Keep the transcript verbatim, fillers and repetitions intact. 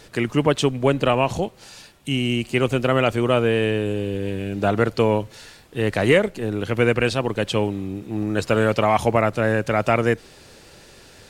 que el club ha hecho un buen trabajo y quiero centrarme en la figura de, de Alberto eh, Caller, el jefe de prensa, porque ha hecho un, un extraordinario trabajo para tra tratar de